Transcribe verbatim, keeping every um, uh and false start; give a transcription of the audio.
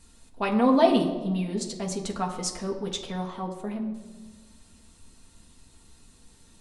Quite an old lady, he mused as he took off his coat, which Carol held for him.